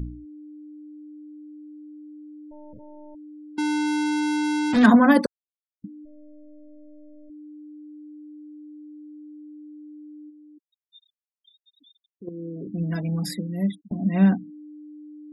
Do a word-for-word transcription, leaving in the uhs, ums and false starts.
همないとになりますよね。そうね。